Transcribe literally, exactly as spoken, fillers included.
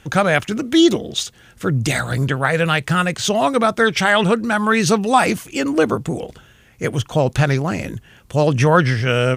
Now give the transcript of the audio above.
come after the Beatles for daring to write an iconic song about their childhood memories of life in Liverpool. It was called Penny Lane. Paul George uh,